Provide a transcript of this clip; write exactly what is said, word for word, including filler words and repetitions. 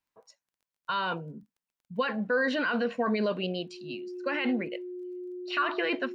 um, what version of the formula we need to use. Let's go ahead and read it. Calculate the